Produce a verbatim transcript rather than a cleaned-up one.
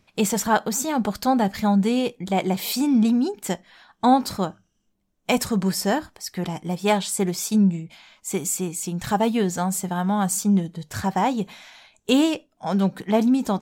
Et ce sera aussi important d'appréhender la, la fine limite entre être bosseur, parce que la, la Vierge, c'est le signe du... C'est, c'est, c'est une travailleuse, hein, c'est vraiment un signe de, de travail. Et donc la limite entre